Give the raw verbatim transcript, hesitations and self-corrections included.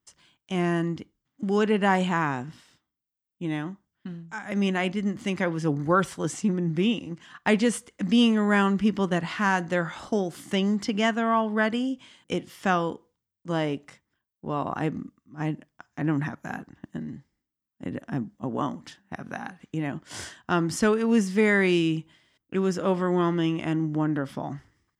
And what did I have? You know, mm. I mean, I didn't think I was a worthless human being. I just, being around people that had their whole thing together already, it felt like, well, I, I, I don't have that. And it, I, I won't have that, you know? Um, so it was very, it was overwhelming and wonderful.